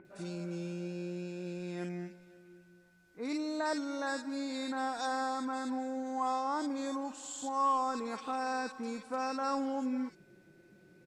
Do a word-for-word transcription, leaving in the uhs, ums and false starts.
إلا الذين آمنوا وعملوا الصالحات فلهم